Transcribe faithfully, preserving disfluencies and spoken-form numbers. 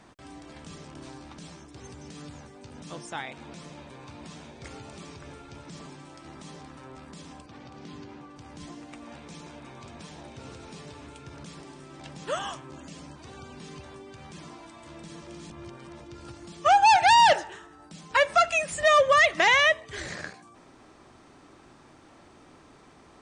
Oh, sorry.